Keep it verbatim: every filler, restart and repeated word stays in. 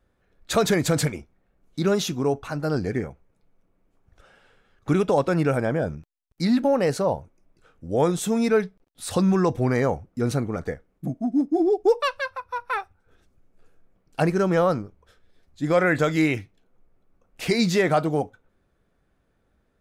천천히 천천히 이런 식으로 판단을 내려요. 그리고 또 어떤 일을 하냐면 일본에서 원숭이를 선물로 보내요. 연산군한테. 아니 그러면 이거를 저기 케이지에 가두고